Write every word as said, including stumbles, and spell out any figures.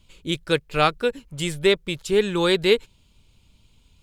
इक ट्रक जिसदे पिच्छें लोहे दे